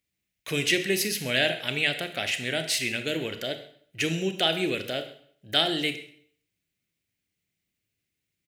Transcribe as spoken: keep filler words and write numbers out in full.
खंयचे प्लेसीस म्हळ्यार आमी आतां काश्मीरांत श्रीनगर व्हरतात, जम्मू तावी व्हरतात, दाल लेक